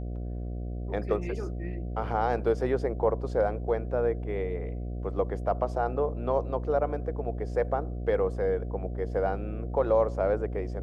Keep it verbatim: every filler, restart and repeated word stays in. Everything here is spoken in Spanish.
Entonces, okay, okay. Ajá, entonces ellos en corto se dan cuenta de que, pues lo que está pasando, no, no claramente como que sepan, pero se, como que se dan color, ¿sabes? De que dicen,